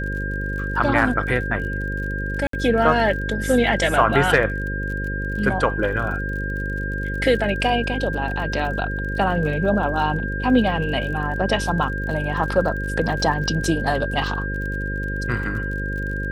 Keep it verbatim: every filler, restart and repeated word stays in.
ทำงานประเภทไหนก็คิดว่าช่วงนี้อาจจะแบบว่าสอนพิเศษจนจบเลยเนาะคือตอนนี้ใกล้ใกล้จบแล้วอาจจะแบบกำลังอยู่ในช่วงแบบว่าถ้ามีงานไหนมาก็จะสมัครอะไรเงี้ยค่ะเพื่อแบบเป็นอาจารย์จริงๆอะไรแบบเนี้ยค่ะอือฮึ